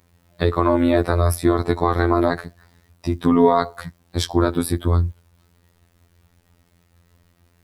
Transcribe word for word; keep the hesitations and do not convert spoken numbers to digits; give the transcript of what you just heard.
ekonomia eta nazioarteko harremanak tituluak eskuratu zituen.